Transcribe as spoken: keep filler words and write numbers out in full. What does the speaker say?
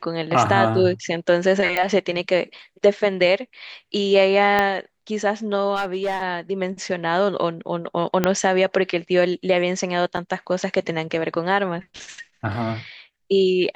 con el estatus, Ajá. entonces ella se tiene que defender y ella quizás no había dimensionado o, o- o- o no sabía porque el tío le había enseñado tantas cosas que tenían que ver con armas. Ajá. Y